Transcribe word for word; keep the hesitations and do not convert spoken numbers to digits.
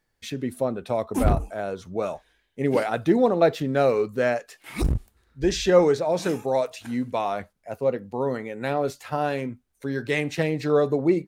should be fun to talk about as well. Anyway, I do want to let you know that this show is also brought to you by Athletic Brewing, and now it's time for your game changer of the week.